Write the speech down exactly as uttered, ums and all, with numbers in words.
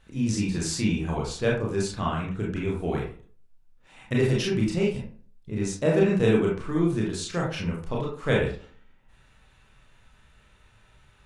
Easy to see how a step of this kind could be avoided. And if it should be taken, it is evident that it would prove the destruction of public credit